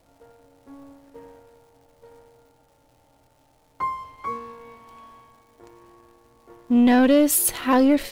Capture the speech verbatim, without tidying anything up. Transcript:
Notice how you're